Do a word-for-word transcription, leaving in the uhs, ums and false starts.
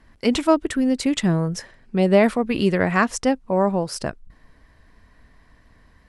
The interval between the two tones may therefore be either a half step or a whole step.